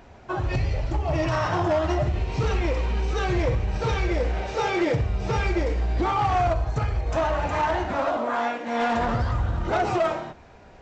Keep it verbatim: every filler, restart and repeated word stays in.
And I want it. Sing it, sing it, sing it, sing it, sing it. Go! But I gotta go right now. That's right.